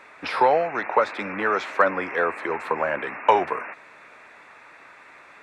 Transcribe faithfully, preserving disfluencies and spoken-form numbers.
Control requesting nearest friendly airfield for landing. Over.